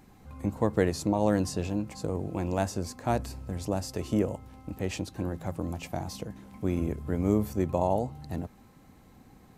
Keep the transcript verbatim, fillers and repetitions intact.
Incorporate a smaller incision, so when less is cut, there's less to heal, and patients can recover much faster. We remove the ball and